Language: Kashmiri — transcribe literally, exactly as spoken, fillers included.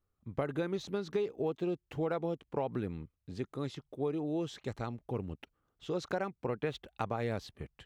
بڈگٲمِس منٛز گٔے اوترٕ تھوڑا بہت پرابلِم زِ کٲنٛسہِ کورِ اوس کیٚتھام کوٚرمُت سۄ ٲس کران پروٹیسٹ اَبایَہس پٮ۪ٹھ